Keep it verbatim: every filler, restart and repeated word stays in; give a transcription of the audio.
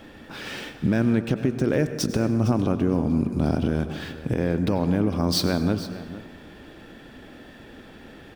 Men kapitel ett, den handlade ju om när Daniel och hans vänner